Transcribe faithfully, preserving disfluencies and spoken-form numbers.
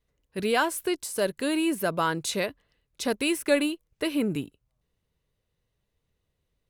رِیاستٕچ سرکٲرۍ زبانہٕ چھےٚ چٔھتیٖس گَڑھی تہٕ ہِنٛدی۔